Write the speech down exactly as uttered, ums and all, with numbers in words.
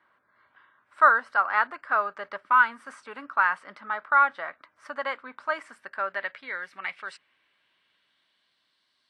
First, I'll add the code that defines the student class into my project so that it replaces the code that appears when I first